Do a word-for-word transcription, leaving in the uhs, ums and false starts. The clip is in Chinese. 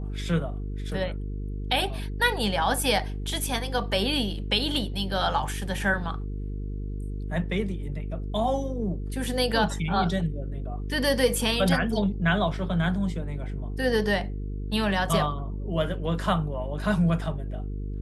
是的，是的。对，哎，那你了解之前那个北理北理那个老师的事儿吗？哎，北理哪个？哦，就是那个前一阵子那个。呃、对对对，前一阵子。男同男老师和男同学那个是吗？对对对，你有了解吗？呃、我我看过，我看过他们的。